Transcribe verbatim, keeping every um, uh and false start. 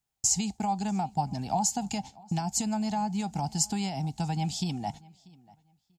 svih programa podneli ostavke, nacionalni radio protestuje emitovanjem himne.